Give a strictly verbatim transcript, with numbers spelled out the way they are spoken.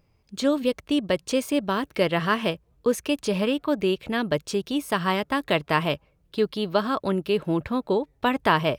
जो व्यक्ति बच्चे से बात कर रहा है, उसके चेहरे को देखना बच्चे की सहायता करता है, क्योंकि वह उनके होठों को पढ़ता है।